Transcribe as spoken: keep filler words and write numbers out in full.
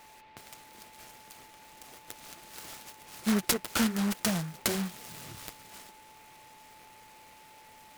ютуб канал тнт.